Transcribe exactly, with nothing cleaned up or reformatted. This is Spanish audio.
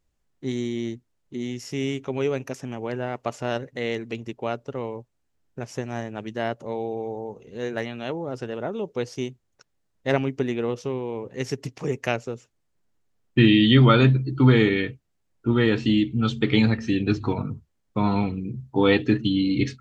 Y, y sí, como iba en casa de mi abuela a pasar el veinticuatro la cena de Navidad o el Año Nuevo a celebrarlo, pues sí, era muy peligroso ese tipo de casas. Sí, yo igual eh, tuve, tuve así unos pequeños accidentes con, con cohetes y